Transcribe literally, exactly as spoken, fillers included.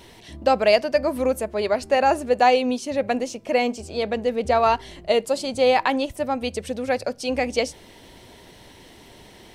Dobra, ja do tego wrócę, ponieważ teraz wydaje mi się, że będę się kręcić i nie będę wiedziała, co się dzieje, a nie chcę wam, wiecie, przedłużać odcinka gdzieś...